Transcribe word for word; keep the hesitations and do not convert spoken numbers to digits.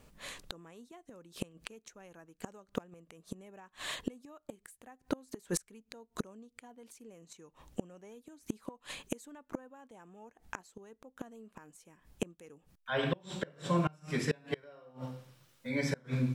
Tomailla, de origen quechua y radicado actualmente en Ginebra, leyó extractos de su escrito Crónica del Silencio. Uno de ellos, dijo, es una prueba de amor a su época de infancia en Perú. Hay dos personas que se han quedado en ese rincón